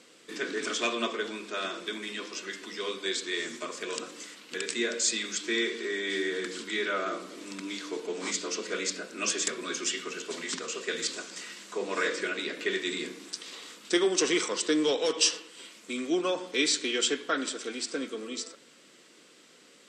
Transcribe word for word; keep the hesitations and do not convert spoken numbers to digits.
Le traslado una pregunta de un niño, José Luis Pujol, desde Barcelona. Me decía, si usted eh, tuviera un hijo comunista o socialista, no sé si alguno de sus hijos es comunista o socialista, ¿cómo reaccionaría? ¿Qué le diría? Tengo muchos hijos, tengo ocho. Ninguno es, que yo sepa, ni socialista ni comunista.